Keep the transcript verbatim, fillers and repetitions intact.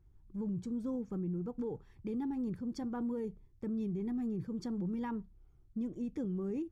vùng Trung Du và miền núi Bắc Bộ đến năm hai nghìn không trăm ba mươi, tầm nhìn đến năm hai nghìn không trăm bốn mươi lăm. Những ý tưởng mới